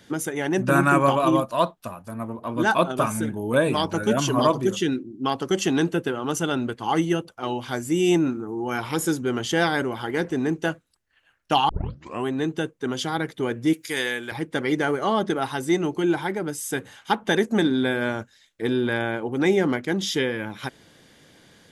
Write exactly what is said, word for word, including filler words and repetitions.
مثلا يعني انت ده انا ممكن ببقى تعقيد. بتقطع، ده انا ببقى لا بتقطع بس من ما جوايا، ده يا اعتقدش ما نهار ابيض. اعتقدش إن- ما اعتقدش ان انت تبقى مثلا بتعيط او حزين وحاسس بمشاعر وحاجات ان انت تعيط، او ان انت ت- مشاعرك توديك آه، لحته بعيده قوي. اه تبقى حزين وكل حاجه، بس حتى رتم ال- الاغنيه ما كانش